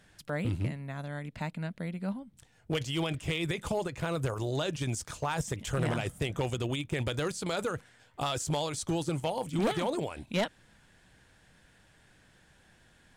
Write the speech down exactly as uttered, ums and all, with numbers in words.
break, mm-hmm. and now they're already packing up, ready to go home. Went to U N K. They called it kind of their Legends Classic tournament, yeah. I think, over the weekend. But there were some other uh, smaller schools involved. You yeah. weren't the only one. Yep.